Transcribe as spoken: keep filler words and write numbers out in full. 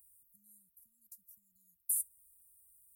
new quality products.